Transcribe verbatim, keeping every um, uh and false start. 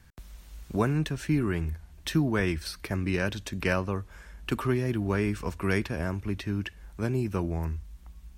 When interfering, two waves can be added together to create a wave of greater amplitude than either one.